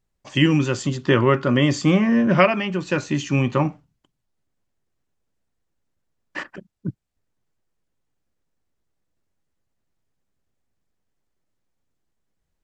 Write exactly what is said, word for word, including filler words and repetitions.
Filmes assim de terror também, assim, raramente você assiste um, então.